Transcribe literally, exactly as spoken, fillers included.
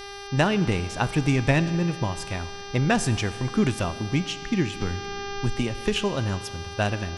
Nine days after the abandonment of Moscow, a messenger from Kutuzov reached Petersburg with the official announcement of that event.